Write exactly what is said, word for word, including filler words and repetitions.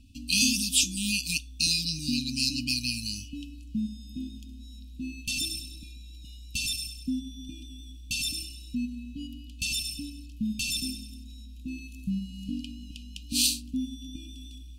Oh, that's right. I am wearing the manly bandana.